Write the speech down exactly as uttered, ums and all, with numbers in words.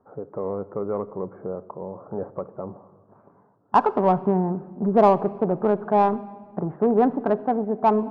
Je to, je to ďaleko lepšie ako nespať tam. Ako to vlastne vyzeralo, keď ste do Turecka prišli? Viem si predstaviť, že tam